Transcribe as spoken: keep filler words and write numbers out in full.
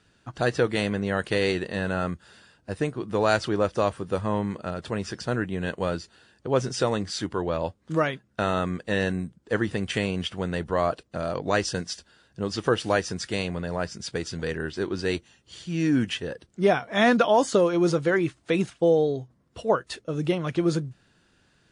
Taito game in the arcade, and um, I think the last we left off with the home uh, twenty-six hundred unit was it wasn't selling super well. Right. Um, and everything changed when they brought uh, licensed, and it was the first licensed game when they licensed Space Invaders. It was a huge hit. Yeah, and also it was a very faithful port of the game. Like, it was a